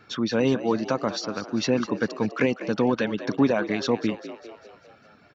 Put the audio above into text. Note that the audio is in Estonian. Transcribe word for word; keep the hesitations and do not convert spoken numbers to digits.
suisa e-poodi tagastada, kui selgub, et konkreetne toode mitte kuidagi ei sobi.